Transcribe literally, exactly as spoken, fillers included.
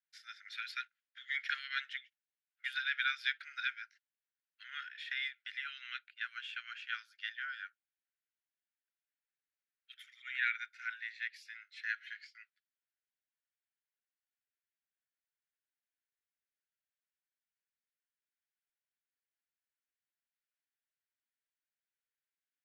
Nasıl desem, mesela bugünkü hava bence güzele biraz yakındı, evet. Ama şeyi biliyor olmak, yavaş yavaş yaz geliyor ya. Oturduğun yerde terleyeceksin, şey yapacaksın.